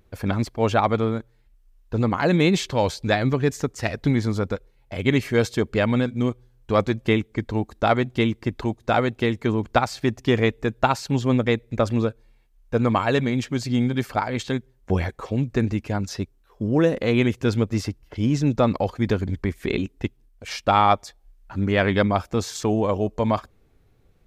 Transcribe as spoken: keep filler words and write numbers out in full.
der Finanzbranche arbeitet, der normale Mensch draußen, der einfach jetzt der Zeitung ist und sagt, eigentlich hörst du ja permanent nur, dort wird Geld gedruckt, da wird Geld gedruckt, da wird Geld gedruckt, das wird gerettet, das muss man retten, das muss er. Der normale Mensch muss sich irgendwie die Frage stellen, woher kommt denn die ganze Kohle eigentlich, dass man diese Krisen dann auch wieder bewältigt? Der Staat, Amerika macht das so, Europa macht.